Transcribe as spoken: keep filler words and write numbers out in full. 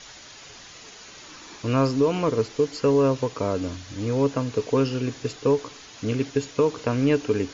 У нас дома растут целые авокадо. У него там такой же лепесток. Не лепесток, там нету лепестка.